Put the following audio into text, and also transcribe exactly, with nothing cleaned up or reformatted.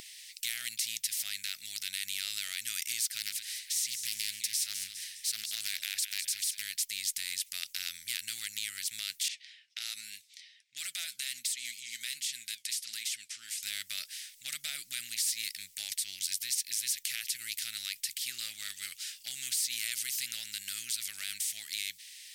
guaranteed to find that more than any other. I know it is kind of seeping into some some other aspects of spirits these days, but um, yeah, nowhere near as much. Um, what about then, so you, you mentioned the distillation proof there, but what about when we see it in bottles? Is this is this a category kind of like tequila where we'll almost see everything on the nose of around forty-eight